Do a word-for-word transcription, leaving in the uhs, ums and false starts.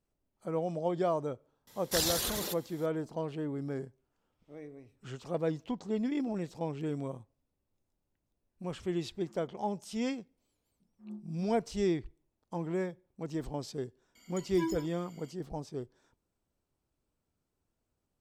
Alors on me regarde, ah, t'as de la chance, toi tu vas à l'étranger, oui, mais oui, oui. Je travaille toutes les nuits, mon étranger, moi. Moi, je fais les spectacles entiers, moitié anglais, moitié français, moitié italien, moitié français.